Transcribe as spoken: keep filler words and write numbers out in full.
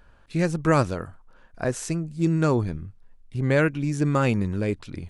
He has a brother. I think you know him. He married Lise Meinen lately.